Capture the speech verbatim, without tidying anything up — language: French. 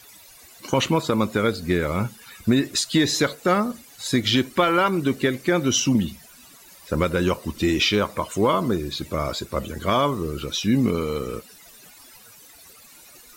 Franchement, ça m'intéresse guère. Hein. Mais ce qui est certain, c'est que j'ai pas l'âme de quelqu'un de soumis. Ça m'a d'ailleurs coûté cher parfois, mais c'est pas, c'est pas bien grave, j'assume. Euh...